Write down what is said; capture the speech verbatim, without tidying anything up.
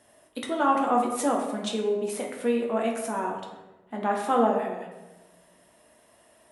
It will alter of itself when she will be set free or exiled, and I follow her.